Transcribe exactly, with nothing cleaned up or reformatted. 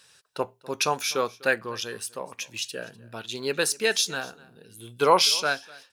To począwszy od tego, że jest to oczywiście bardziej niebezpieczne, jest droższe,